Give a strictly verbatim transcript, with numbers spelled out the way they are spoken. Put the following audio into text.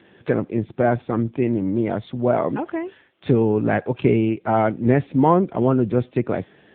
kind of inspire something in me as well. Okay. To like, okay, uh, next month I want to just take like